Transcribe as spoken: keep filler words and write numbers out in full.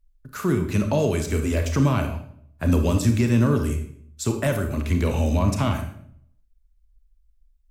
Your crew can always go the extra mile, and the ones who get in early so everyone can go home on time.